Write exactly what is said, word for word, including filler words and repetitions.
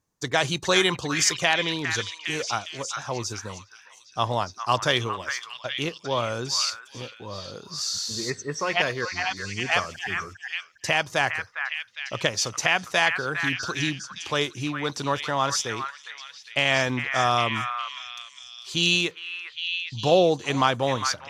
The guy, he played in Police Academy. He was a, uh, what the hell was his name? Oh, hold on. I'll tell you who it was. Uh, it was, it was. It's, it's like that here in Utah, too. Tab Thacker. Okay, so Tab Thacker, he he played. He went to North Carolina State, and um, he bowled in my bowling center.